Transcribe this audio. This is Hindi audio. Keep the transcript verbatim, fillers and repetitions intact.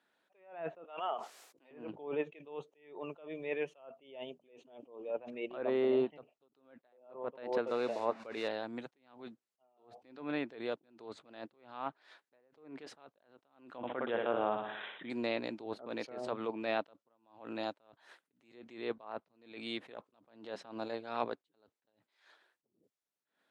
तो यार ऐसा था ना, मेरे जो हुँ। कॉलेज के दोस्त थे उनका भी मेरे साथ ही यहीं प्लेसमेंट हो गया था मेरी कंपनी में। अरे! तब तो तुम्हें टाइम यार का वो तो पता ही बहुत चलता होगा, अच्छा है। बहुत बढ़िया यार। मेरा तो यहाँ कुछ दोस्त हाँ। नहीं, तो मैंने इधर ही अपने दोस्त बनाए। तो यहाँ पहले तो इनके साथ ऐसा था अनकम्फर्ट जैसा था क्योंकि नए-नए दोस्त बने थे, सब अच्छा। लोग नया था, पूरा माहौल नया था। धीरे-धीरे बात होने लगी, फिर अपनापन जैसा आने लगा, अब अच्छा लगता है।